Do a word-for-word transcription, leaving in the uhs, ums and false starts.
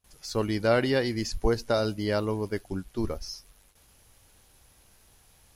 Solidaria y dispuesta al diálogo de culturas.